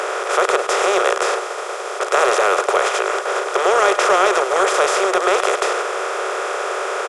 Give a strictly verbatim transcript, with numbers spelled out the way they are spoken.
If I could tame it, but that is out of the question. The more I try, the worse I seem to make it.